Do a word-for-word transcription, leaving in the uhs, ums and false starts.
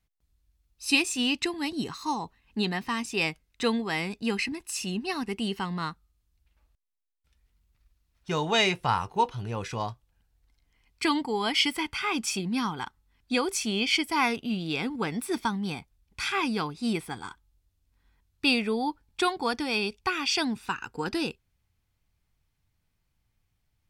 学习中文以后，你们发现中文有什么奇妙的地方吗？有位法国朋友说，中国实在太奇妙了，尤其是在语言文字方面，太有意思了。比如中国队大胜法国队，